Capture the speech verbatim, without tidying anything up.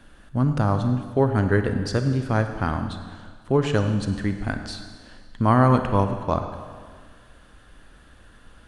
one thousand four hundred seventy-five pounds, four shillings and three pence. Tomorrow at twelve o'clock.